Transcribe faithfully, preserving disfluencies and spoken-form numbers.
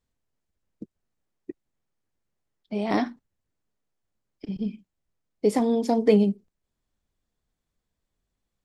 Thế á? Thế, thế xong xong tình hình